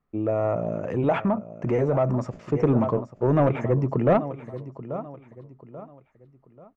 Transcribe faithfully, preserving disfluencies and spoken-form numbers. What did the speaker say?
ال- اللحمه تجهزها بعد ما صفيت المكرونه والحاجات دي كلها.